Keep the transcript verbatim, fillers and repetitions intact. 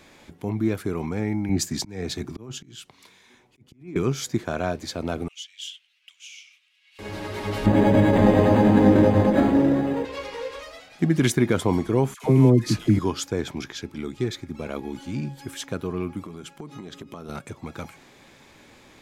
εκπομπή αφιερωμένη στις νέες εκδόσεις και κυρίως στη χαρά της ανάγνωσης τους. Δημήτρης Τρίκας στο μικρόφωνο, τις λιγοστές μουσικές επιλογές και την παραγωγή και φυσικά το ρόλο του οικοδεσπότη, μιας και πάντα έχουμε κάποιον